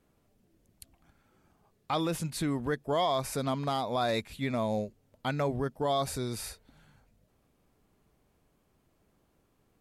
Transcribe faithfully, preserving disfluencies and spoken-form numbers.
I listen to Rick Ross, and I'm not like, you know, I know Rick Ross is